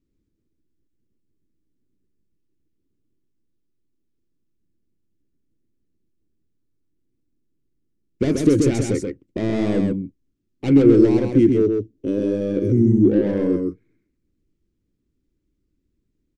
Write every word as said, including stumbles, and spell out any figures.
That's fantastic. Um, I know a lot of people uh, who are